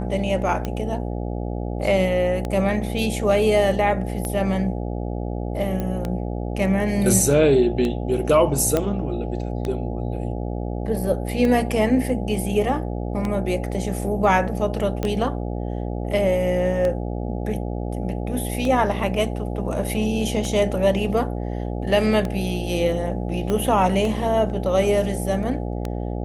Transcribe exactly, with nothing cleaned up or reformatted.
تانية بعد كده. آه كمان في شوية لعب في الزمن. آه كمان ازاي بي... بيرجعوا بالزمن ولا بيتقدموا ولا ايه؟ بالظبط، في مكان في الجزيرة هما بيكتشفوه بعد فترة طويلة. آه بت- بتدوس فيه على حاجات وبتبقى فيه شاشات غريبة، لما بي بيدوسوا عليها بتغير الزمن.